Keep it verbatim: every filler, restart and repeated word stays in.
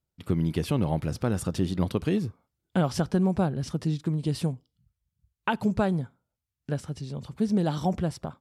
La communication ne remplace pas la stratégie de l'entreprise ? Alors, certainement pas. La stratégie de communication accompagne la stratégie d'entreprise, mais la remplace pas.